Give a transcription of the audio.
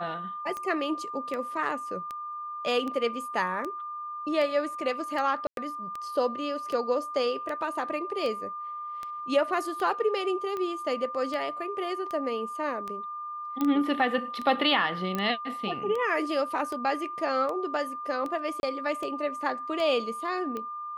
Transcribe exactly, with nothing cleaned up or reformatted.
Ah. Basicamente, o que eu faço é entrevistar, e aí eu escrevo os relatórios sobre os que eu gostei pra passar pra empresa. E eu faço só a primeira entrevista, e depois já é com a empresa também, sabe? Uhum, você faz, a, tipo, a triagem, né? Assim. A triagem, eu faço o basicão do basicão pra ver se ele vai ser entrevistado por ele, sabe?